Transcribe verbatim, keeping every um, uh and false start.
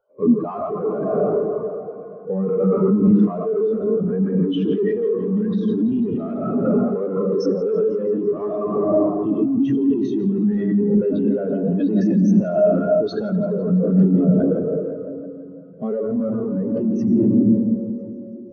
اور ملا اور اگر ان کی خاطر اس کمرے میں مل چکے ہیں اور انہوں نے سنی کے بعد اور اس کا وجہ ہے کہ آپ اتنی چھوٹی سی عمر میں جیلا جو میوزک سینس تھا اس کا اندازہ اور اب ہمارا